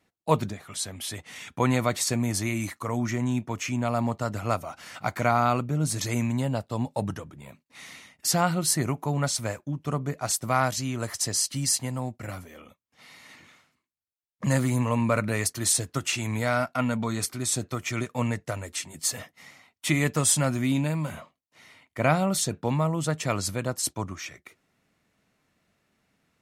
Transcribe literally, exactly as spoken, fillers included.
Oddechl jsem si, poněvadž se mi z jejich kroužení počínala motat hlava a král byl zřejmě na tom obdobně. Sáhl si rukou na své útroby a s tváří lehce stísněnou pravil. Nevím, Lombarde, jestli se točím já, anebo jestli se točily ony tanečnice. Či je to snad vínem? Král se pomalu začal zvedat z podušek.